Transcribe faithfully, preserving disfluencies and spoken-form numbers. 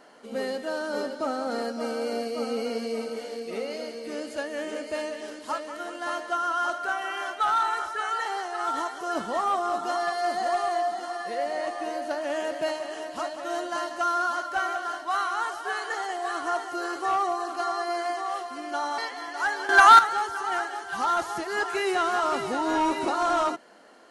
मेरा पानी एक सर पे हक लगा कर वासले हक हो गए, एक सर पे हक लगा कर वासले हक हो गए। ना अल्लाह से हासिल किया हूँ